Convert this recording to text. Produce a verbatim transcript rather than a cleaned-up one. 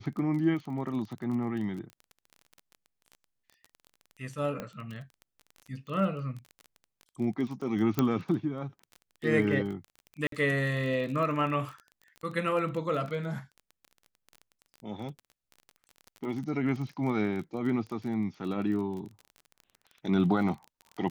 sea, con un día esa morra lo saca en una hora y media. Tienes toda la razón, ¿eh? Tienes toda la razón. Como que eso te regresa a la realidad. Sí, de, eh... que, de que, no, hermano, creo que no vale un poco la pena. Ajá. Pero si te regresas como de, todavía no estás en salario en el bueno, pero